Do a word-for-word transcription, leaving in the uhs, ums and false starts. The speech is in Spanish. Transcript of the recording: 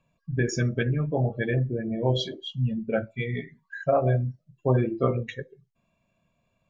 Desempeñó como gerente de negocios, mientras que Hadden fue editor en jefe.